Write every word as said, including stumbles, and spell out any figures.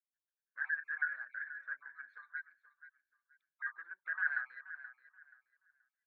يعني